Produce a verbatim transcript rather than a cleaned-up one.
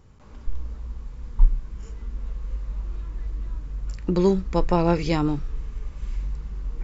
blue попала в яму